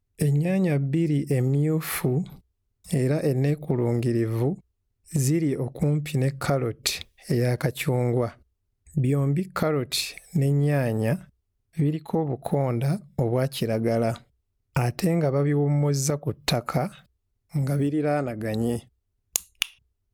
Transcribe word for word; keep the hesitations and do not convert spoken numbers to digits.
Ennyaanya bbiri emmyufu era enneekulungirivu ziri okumpi ne kkaloti eya kacungwa. Byombi kkaloti n'ennyaanya biriko obukonda obwa kiragala ate nga babiwummuzza ku ttaka nga biriraanaganye.